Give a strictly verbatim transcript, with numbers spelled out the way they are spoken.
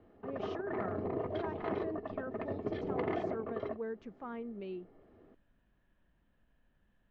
I assured her that I had been careful to tell the servant where to find me.